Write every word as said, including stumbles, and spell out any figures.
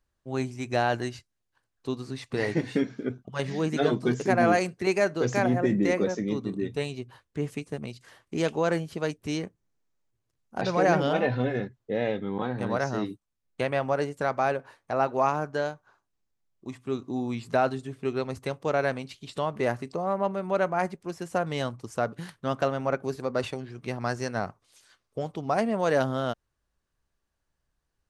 ruas ligadas, todos os prédios. Umas ruas ligando Não, tudo. Cara, ela é consegui. entregador. Cara, Consegui ela entender, integra consegui tudo, entender. entende? Perfeitamente. E agora a gente vai ter a Acho que é memória memória RAM, RAM, né? É, memória RAM, memória isso RAM, aí. que é a memória de trabalho, ela guarda os, pro- os dados dos programas temporariamente que estão abertos. Então é uma memória mais de processamento, sabe? Não é aquela memória que você vai baixar um jogo e armazenar. Quanto mais memória RAM